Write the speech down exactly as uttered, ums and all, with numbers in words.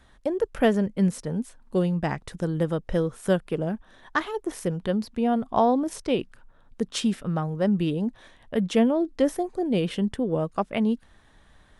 In the present instance, going back to the liver pill circular, I had the symptoms beyond all mistake, the chief among them being a general disinclination to work of any